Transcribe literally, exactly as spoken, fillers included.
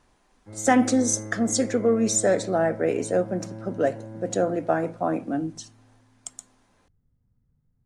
The centre's considerable research library is open to the public, but only by appointment.